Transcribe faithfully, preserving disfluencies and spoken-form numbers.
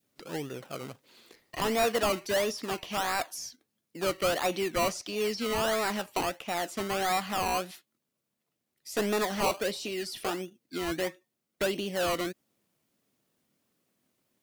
older. I don't know. I know that I dose my cats with it. I do rescues, you know. I have five cats, and they all have some mental health issues from, you know, their babyhood. And